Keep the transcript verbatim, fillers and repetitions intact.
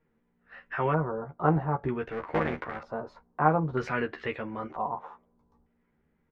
However, unhappy with the recording process, Adams decided to take a month off.